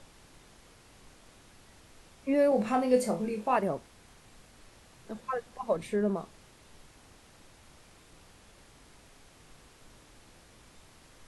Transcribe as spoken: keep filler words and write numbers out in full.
因为我怕那个巧克力化掉，那化了就不好吃了嘛。